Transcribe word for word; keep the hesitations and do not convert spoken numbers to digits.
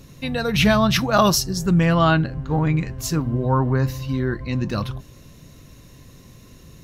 Another challenge. Who else is the Malon going to war with here in the Delta?